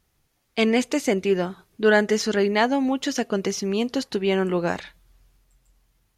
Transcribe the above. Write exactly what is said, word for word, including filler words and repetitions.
En este sentido, durante su reinado muchos acontecimientos tuvieron lugar.